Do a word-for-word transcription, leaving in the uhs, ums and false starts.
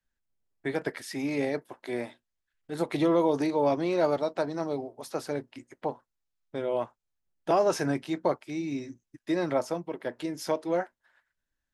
Fíjate que sí, eh, porque es lo que yo luego digo, a mí la verdad también no me gusta hacer equipo, pero todos en equipo aquí tienen razón porque aquí en software